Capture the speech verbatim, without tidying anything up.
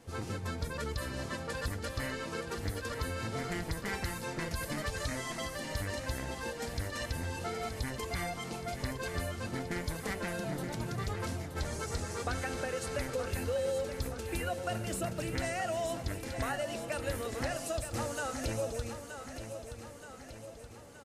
Pa' cantar este corrido pido permiso primero, para dedicarle unos versos a un amigo muy